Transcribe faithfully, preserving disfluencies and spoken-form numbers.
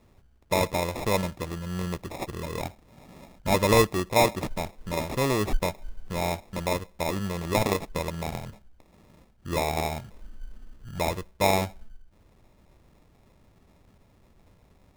taitaa olla suomenkielinen nimityskirja ja näitä löytyy kaikista meidän seluista ja ne vaikuttaa immuunijärjestelmään ja vaikuttaa